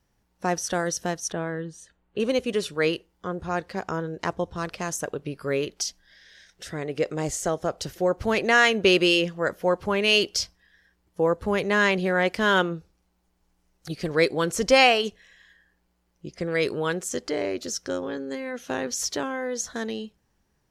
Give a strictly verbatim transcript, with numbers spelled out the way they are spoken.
Five stars, five stars. Even if you just rate on podca- on Apple Podcasts, that would be great. I'm trying to get myself up to four point nine, baby. We're at four point eight. four point nine, here I come. You can rate once a day. You can rate once a day. Just go in there. Five stars, honey.